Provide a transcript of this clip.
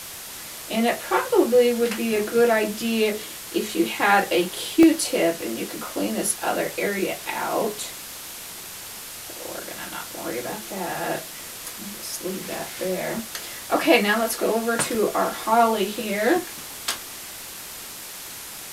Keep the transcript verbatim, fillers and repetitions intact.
And it probably would be a good idea if you had a Q-tip and you could clean this other area out. But we're going to not worry about that. Just leave that there. Okay, now let's go over to our holly here.